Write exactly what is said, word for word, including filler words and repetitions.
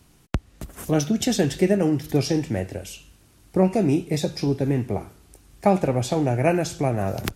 Les dutxes ens queden a uns dos-cents metres, però el camí és absolutament pla. Cal travessar una gran esplanada.